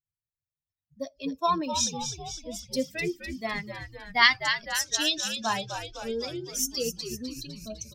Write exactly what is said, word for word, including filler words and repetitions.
The information is different than that exchanged by link state routing protocol.